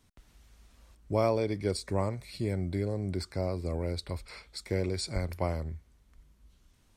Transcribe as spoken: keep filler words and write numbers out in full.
While Eddie gets drunk, he and Dylan discuss the arrest of Scalise and Vian.